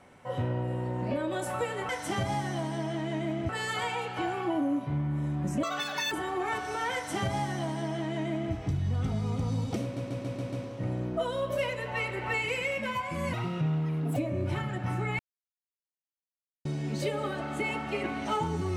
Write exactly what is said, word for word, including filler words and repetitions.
And I must really time like you, as long as I work my time. No. Oh, baby, baby, baby, it's getting kind of crazy. You are taking over.